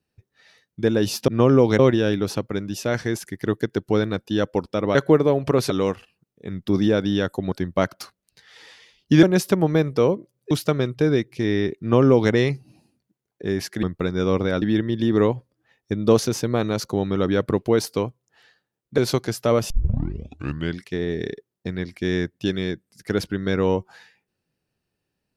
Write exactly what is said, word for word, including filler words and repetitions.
de la historia, no la historia y los aprendizajes que creo que te pueden a ti aportar de acuerdo a un proceso en tu día a día como tu impacto. Y en este momento, justamente de que no logré eh, escribir como emprendedor de escribir mi libro en doce semanas como me lo había propuesto, de eso que estaba en el que, en el que tiene, crees primero